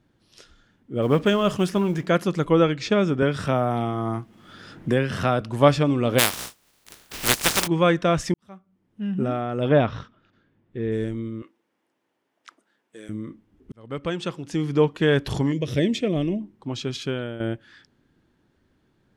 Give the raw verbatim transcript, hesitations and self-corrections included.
והרבה פעמים אנחנו יש לנו אינדיקציות לקוד הרגשי הזה דרך, ה... דרך התגובה שלנו לריח. וצריך התגובה הייתה שמחה mm-hmm. ל... לריח. והרבה פעמים שאנחנו רוצים לבדוק תחומים בחיים שלנו, כמו שיש